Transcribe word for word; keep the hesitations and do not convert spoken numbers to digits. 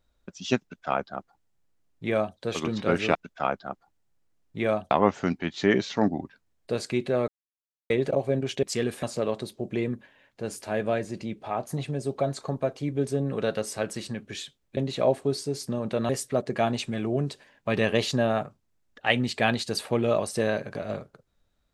als ich jetzt bezahlt habe. Ja, das Also stimmt. zwölf Also, Jahre bezahlt habe. ja, Aber für einen P C ist schon gut. das geht da Geld, auch wenn du spezielle hast, halt auch das Problem, dass teilweise die Parts nicht mehr so ganz kompatibel sind oder dass halt sich eine beständig aufrüstest, ne, und dann eine Festplatte gar nicht mehr lohnt, weil der Rechner eigentlich gar nicht das Volle aus der äh,